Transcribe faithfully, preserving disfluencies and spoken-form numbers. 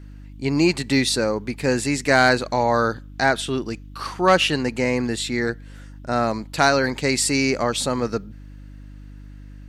You need to do so because these guys are absolutely crushing the game this year. Um, Tyler and K C are some of the